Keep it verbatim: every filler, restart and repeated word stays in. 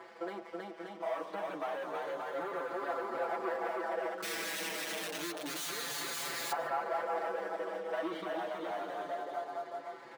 और सबके बारे में